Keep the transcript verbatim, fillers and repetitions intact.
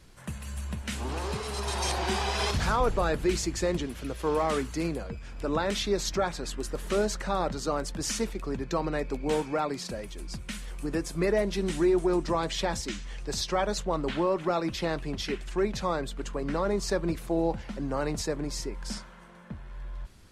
Powered by a V six engine from the Ferrari Dino, the Lancia Stratos was the first car designed specifically to dominate the world rally stages. With its mid-engine rear-wheel drive chassis, the Stratos won the World Rally Championship three times between nineteen seventy-four and nineteen seventy-six.